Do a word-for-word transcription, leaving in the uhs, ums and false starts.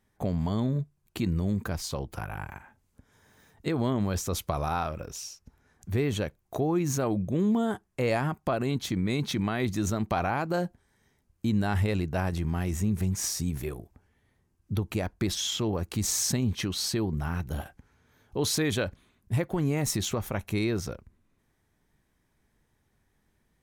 com mão que nunca soltará. Eu amo estas palavras. Veja, coisa alguma é aparentemente mais desamparada e na realidade mais invencível do que a pessoa que sente o seu nada, ou seja, reconhece sua fraqueza.